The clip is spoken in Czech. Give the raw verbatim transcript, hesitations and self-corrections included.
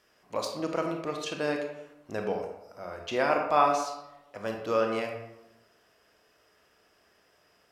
vlastní dopravní prostředek nebo J R Pass, eventuálně